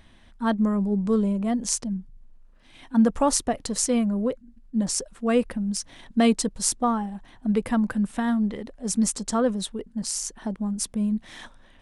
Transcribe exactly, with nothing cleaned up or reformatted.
admirable bully against him, and the prospect of seeing a witness of Wakem's made to perspire and become confounded, as Mister Tulliver's witness had once been,